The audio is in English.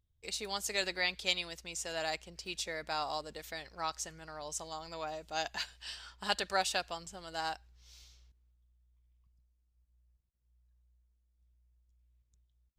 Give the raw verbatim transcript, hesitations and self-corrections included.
She wants to go to the Grand Canyon with me so that I can teach her about all the different rocks and minerals along the way, but I'll have to brush up on some of that.